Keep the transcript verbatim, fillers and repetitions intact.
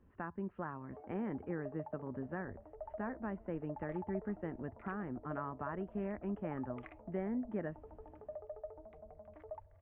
stopping flowers, and irresistible desserts. Start by saving thirty-three percent with Prime on all body care and candles. Then get a